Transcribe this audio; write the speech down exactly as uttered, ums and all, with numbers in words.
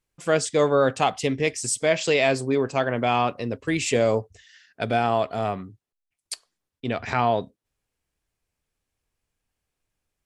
for us to go over our top ten picks, especially as we were talking about in the pre-show about, um, you know, how